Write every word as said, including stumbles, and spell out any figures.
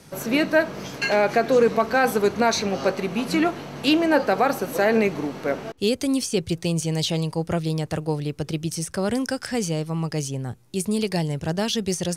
Цвета, который показывает нашему потребителю именно товар социальной группы. И это не все претензии начальника управления торговли и потребительского рынка к хозяевам магазина. Из нелегальной продажи без разрешения